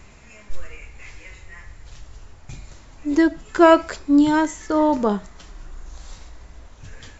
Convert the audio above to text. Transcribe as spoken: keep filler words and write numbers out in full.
да как не особо